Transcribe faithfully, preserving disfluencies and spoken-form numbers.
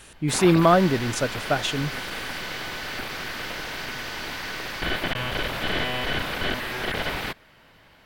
You seem minded in such a fashion.